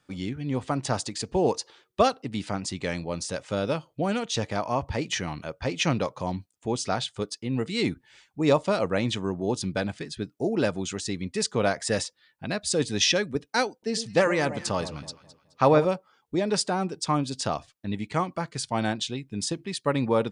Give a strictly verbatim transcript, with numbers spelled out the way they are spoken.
you and your fantastic support. But if you fancy going one step further, why not check out our Patreon at patreon.com forward slash foot in review. We offer a range of rewards and benefits, with all levels receiving Discord access and episodes of the show without this very advertisement. However, we understand that times are tough, and if you can't back us financially, then simply spreading word of